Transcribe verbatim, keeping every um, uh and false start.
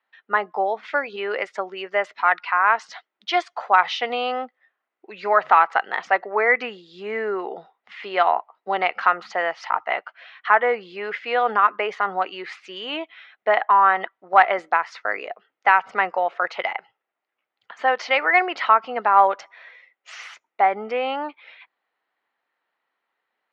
My goal for you is to leave this podcast just questioning your thoughts on this. Like, where do you feel when it comes to this topic? How do you feel, not based on what you see, but on what is best for you? That's my goal for today. So today we're going to be talking about spending